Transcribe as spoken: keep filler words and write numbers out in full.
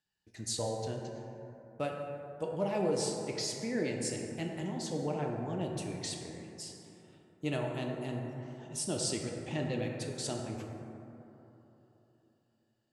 consultant. But but what I was experiencing and, and also what I wanted to experience, you know, and, and it's no secret the pandemic took something from